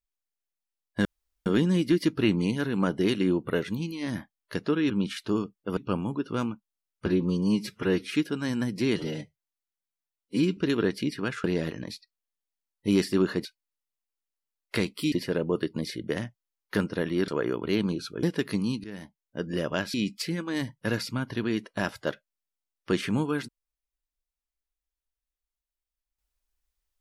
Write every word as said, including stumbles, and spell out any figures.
Вы найдете примеры, модели и упражнения, которые в мечту помогут вам применить прочитанное на деле и превратить вашу реальность. Если вы хотите какие-то работать на себя, контролировать свое время и свое, эта книга для вас, и темы рассматривает автор. Почему важно